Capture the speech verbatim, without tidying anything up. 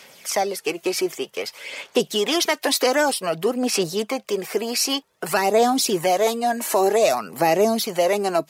τις άλλες καιρικές συνθήκες. Και κυρίως να τον στερεώσουν. Ο Ντούρμις ηγείται την χρήση βαρέων σιδερένιων φορέων, βαρέων σιδερένιων